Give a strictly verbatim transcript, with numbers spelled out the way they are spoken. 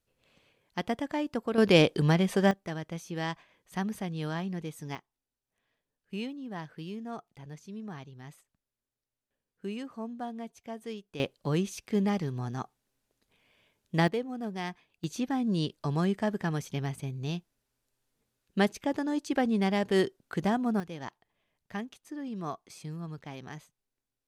暖かいところで生まれ育った私は寒さに弱いのですが、冬には冬の楽しみもあります。冬本番が近づいておいしくなるもの。鍋物が一番に思い浮かぶかもしれませんね。街角の市場に並ぶ果物では、柑橘類も旬を迎えます。